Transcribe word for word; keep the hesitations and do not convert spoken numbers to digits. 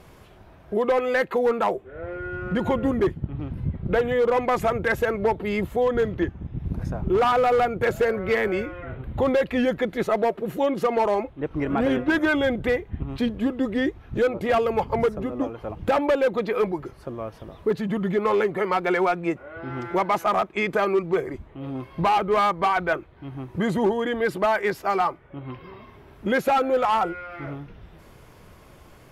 wu doon lekk wu ndaw di ko dunde dañuy rombasante seen bopp yi fóonante laalalante seen geen yi ku nekk yëkkati sa bopp fóon sa moroom ñuy bégalante ci juddu gi yonent yàlla Muhammad juddu tàmbalee ko ci ëmb ga ba ci juddu gi noonu lañ koy màggale waa géej wa basarat itaanul bahri baaduwa baadan bi zuhuri misbaa is salaam lisaanul aal